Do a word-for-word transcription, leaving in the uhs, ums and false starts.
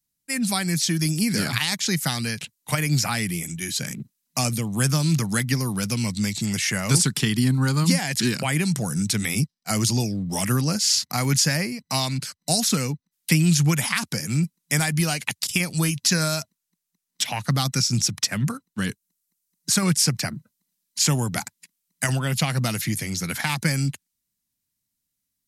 didn't find it soothing either. Yeah. I actually found it quite anxiety-inducing. Uh, the rhythm, the regular rhythm of making the show. The circadian rhythm? Yeah, it's yeah. quite important to me. I was a little rudderless, I would say. Um, also, things would happen, and I'd be like, I can't wait to talk about this in September. Right. So it's September. So we're back. And we're going to talk about a few things that have happened.